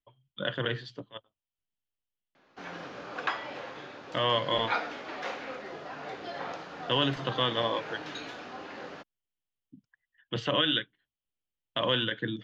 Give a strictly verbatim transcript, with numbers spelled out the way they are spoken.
في اخر رئيس استقال. اه اه. هو اللي استقال، اه فاكر. بس هقول لك هقول لك اللي